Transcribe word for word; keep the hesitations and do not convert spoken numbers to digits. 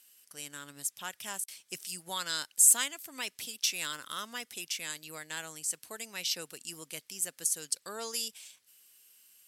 Anonymous podcast. If you want to sign up for my Patreon, on my Patreon, you are not only supporting my show, but you will get these episodes early